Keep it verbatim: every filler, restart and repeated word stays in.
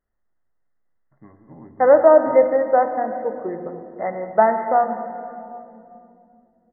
Hı hı, Karadağ bileti zaten çok uygun. Yani ben şu an